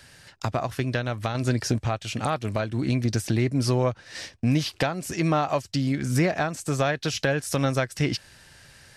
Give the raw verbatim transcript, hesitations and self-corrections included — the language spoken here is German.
aber auch wegen deiner wahnsinnig sympathischen Art und weil du irgendwie das Leben so nicht ganz immer auf die sehr ernste Seite stellst, sondern sagst, hey, ich